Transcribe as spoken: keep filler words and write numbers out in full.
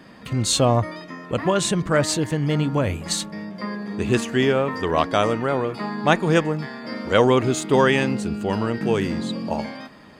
Arkansas, but was impressive in many ways. The history of the Rock Island Railroad, Michael Hibbling, railroad historians and former employees, all